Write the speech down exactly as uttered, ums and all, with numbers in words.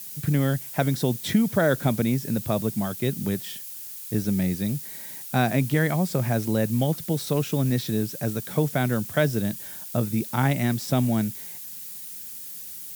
entrepreneur, having sold two prior companies in the public market, which is amazing. Uh, and Gary also has led multiple social initiatives as the co-founder and president of the I Am Someone